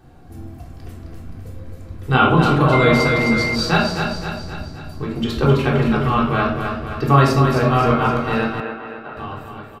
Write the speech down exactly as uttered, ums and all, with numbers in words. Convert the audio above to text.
Now, once you've got all those settings set, we can just double check in the hardware device info hardware app here.